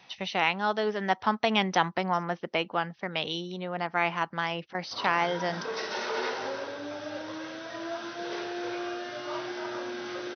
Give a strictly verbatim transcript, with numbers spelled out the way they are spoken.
for sharing all those. And the pumping and dumping one was the big one for me, you know, whenever I had my first child. And